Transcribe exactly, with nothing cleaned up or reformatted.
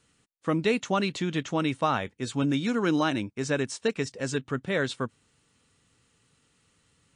From day twenty-two to twenty-five is when the uterine lining is at its thickest as it prepares for